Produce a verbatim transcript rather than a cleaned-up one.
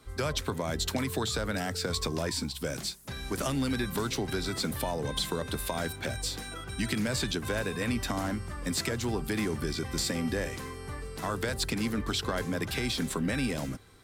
Dutch provides twenty-four seven access to licensed vets, with unlimited virtual visits and follow-ups for up to five pets. You can message a vet at any time and schedule a video visit the same day. Our vets can even prescribe medication for many ailments.